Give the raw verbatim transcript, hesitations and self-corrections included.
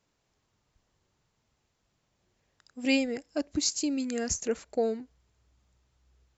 время отпусти меня островком